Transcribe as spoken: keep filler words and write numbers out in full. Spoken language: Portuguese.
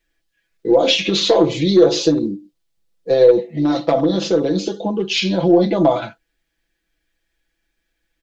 Eu acho que eu só vi, assim, é, na tamanha excelência quando tinha Juan Gamarra.